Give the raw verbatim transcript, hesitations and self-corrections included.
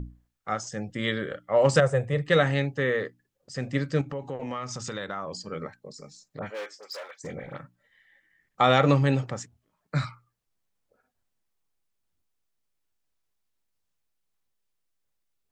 a sentir, o sea, sentir que la gente, sentirte un poco más acelerado sobre las cosas. Las redes sociales tienden a, a darnos menos paciencia.